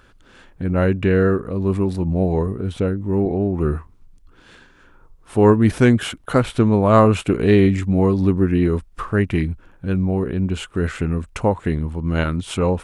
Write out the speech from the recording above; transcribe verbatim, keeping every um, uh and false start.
and I dare a little the more as I grow older. For methinks custom allows to age more liberty of prating and more indiscretion of talking of a man's self